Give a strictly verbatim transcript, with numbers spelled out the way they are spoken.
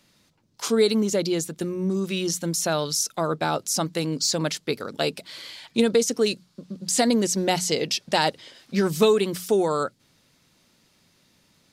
creating these ideas that the movies themselves are about something so much bigger. Like, you know, basically sending this message that you're voting for